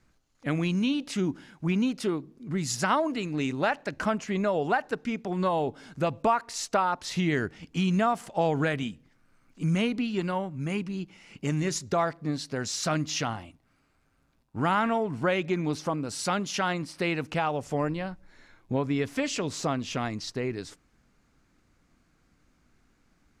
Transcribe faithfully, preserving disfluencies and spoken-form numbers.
And we need to, we need to resoundingly let the country know, let the people know, the buck stops here. Enough already. Maybe, you know, maybe in this darkness there's sunshine. Ronald Reagan was from the Sunshine State of California. Well, the official Sunshine State is